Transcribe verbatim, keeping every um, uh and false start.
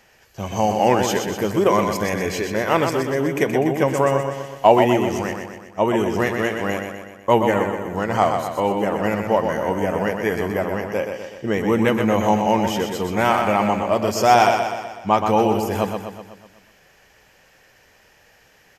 to home ownership because we don't understand that shit, man. Honestly, man, we came, where we come from, all we did was rent. All we did was rent, rent, rent. Oh, we gotta rent a house. Oh, we gotta rent an apartment. Oh, we gotta rent this. Oh, we gotta rent that. You mean we'll never know home ownership. So now that I'm on the other side, my goal is to help